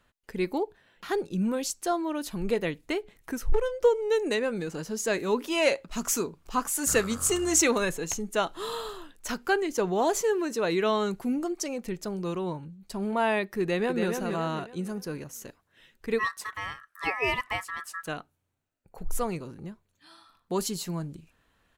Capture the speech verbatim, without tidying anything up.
그리고 한 인물 시점으로 전개될 때 그 소름 돋는 내면 묘사. 저 진짜 여기에 박수. 박수 진짜 미친 듯이 보냈어요. 진짜 작가님 진짜 뭐 하시는 분인지 막 이런 궁금증이 들 정도로 정말 그 내면 그 묘사가 내면, 내면, 인상적이었어요. 그리고 진짜 곡성이거든요. 멋이 중언니.